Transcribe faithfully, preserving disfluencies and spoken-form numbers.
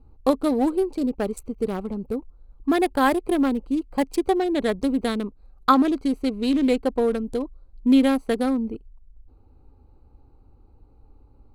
ఒక ఊహించని పరిస్థితి రావడంతో మన కార్యక్రమానికి ఖచ్చితమైన రద్దు విధానం అమలు చేసే వీలు లేకపోవడంతో నిరాశగా ఉంది.